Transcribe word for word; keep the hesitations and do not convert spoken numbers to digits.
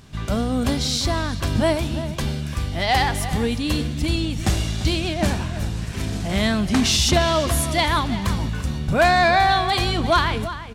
Oh, the shark, babe, has pretty teeth, dear, and he shows them pearly white.